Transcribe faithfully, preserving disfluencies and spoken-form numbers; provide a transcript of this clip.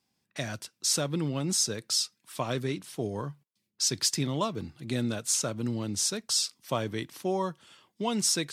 at seven one six, five eight four, one six one one. Again, that's seven one six, five eight four, one six